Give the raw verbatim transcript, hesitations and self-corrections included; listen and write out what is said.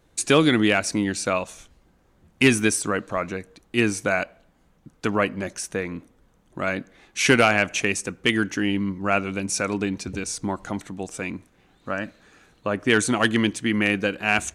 still going to be asking yourself, is this the right project? Is that the right next thing, right? Should I have chased a bigger dream rather than settled into this more comfortable thing, right? Like there's an argument to be made that after